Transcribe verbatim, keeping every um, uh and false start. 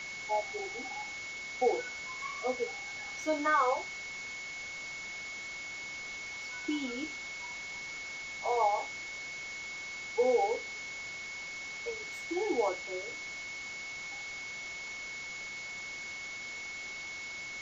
That will be four. Okay. So now speed of boat in still water